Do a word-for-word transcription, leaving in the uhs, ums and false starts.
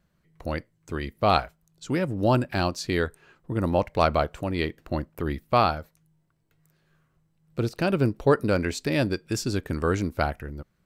point three five. So we have one ounce here. We're going to multiply by twenty-eight point three five. But it's kind of important to understand that this is a conversion factor. And